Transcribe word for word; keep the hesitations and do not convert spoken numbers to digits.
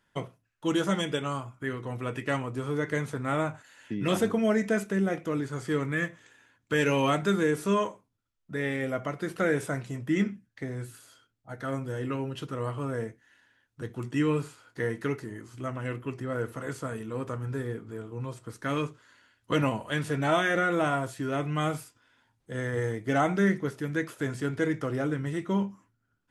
Oh, curiosamente, no, digo, como platicamos, yo soy de acá en Ensenada. Sí, No sé ajá. cómo ahorita esté la actualización, ¿eh? Pero antes de eso, de la parte esta de San Quintín, que es acá donde hay luego mucho trabajo de, de cultivos, que creo que es la mayor cultiva de fresa y luego también de, de algunos pescados. Bueno, Ensenada era la ciudad más eh, grande en cuestión de extensión territorial de México.